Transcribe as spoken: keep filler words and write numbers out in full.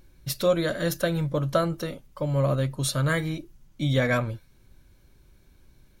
La historia es tan importante como la de Kusanagi y Yagami.